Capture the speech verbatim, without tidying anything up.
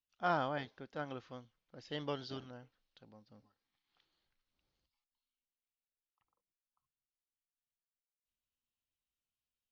Ah ouais, côté anglophone. Ouais, c'est une bonne zone, hein. Très bonne zone.